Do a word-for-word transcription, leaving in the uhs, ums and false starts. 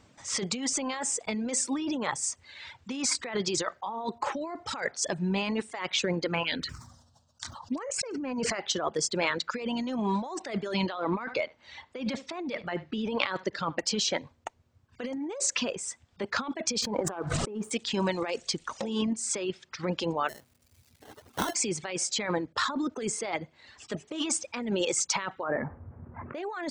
seducing us, and misleading us. These strategies are all core parts of manufacturing demand. Once they've manufactured all this demand, creating a new multi-billion dollar market, they defend it by beating out the competition. But in this case, the competition is our basic human right to clean, safe drinking water. Oxy's vice chairman publicly said the biggest enemy is tap water. They want to